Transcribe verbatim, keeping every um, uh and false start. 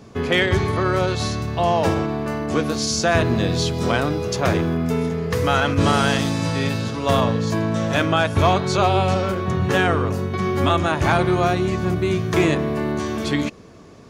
Cared for us all with a sadness wound tight. My mind is lost and my thoughts are narrow. Mama, how do I even begin to